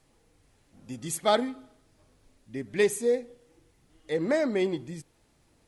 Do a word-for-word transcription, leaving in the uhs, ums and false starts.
des disparus, des blessés et même une